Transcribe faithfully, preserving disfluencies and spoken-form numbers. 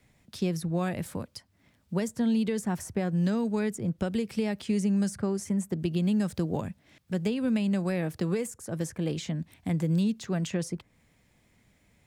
Kiev's war effort. Western leaders have spared no words in publicly accusing Moscow since the beginning of the war, but they remain aware of the risks of escalation and the need to ensure security.